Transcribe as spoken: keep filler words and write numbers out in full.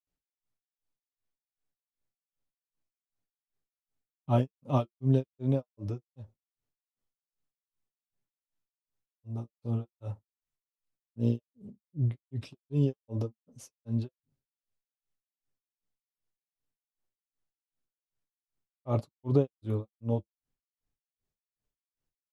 Ay albümlerini aldı. Ondan sonra da, eee, günlüklerini yer aldı sence? Artık burada yazıyorlar. Not